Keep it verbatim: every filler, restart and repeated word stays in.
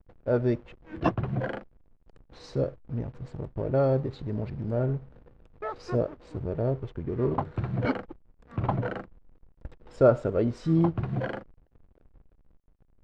avec ça. Merde, ça, ça va pas là. Décidément, j'ai du mal. Ça, ça va là parce que YOLO. Ça, ça va ici.